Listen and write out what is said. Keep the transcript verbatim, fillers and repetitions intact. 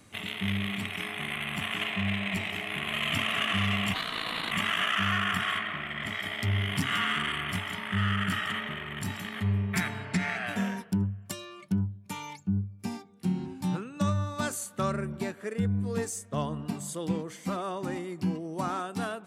Но в восторге хриплый стон слушал игуана